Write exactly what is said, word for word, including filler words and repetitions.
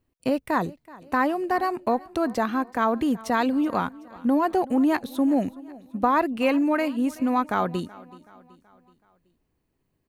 ᱮᱠᱟᱞ, ᱛᱟᱭᱚᱢ ᱫᱟᱨᱟᱢ ᱚᱠᱛᱚ ᱡᱟᱦᱟᱸ ᱠᱟᱹᱣᱰᱤ ᱪᱟᱞ ᱦᱩᱭᱩᱜᱼᱟ, ᱱᱚᱣᱟ ᱫᱚ ᱩᱱᱤᱭᱟᱜ ᱥᱩᱢᱩᱝ ᱵᱟᱨ ᱜᱮᱞ ᱢᱚᱲᱮ ᱦᱤᱸᱥ ᱱᱚᱣᱟ ᱠᱟᱹᱣᱰᱤ ᱾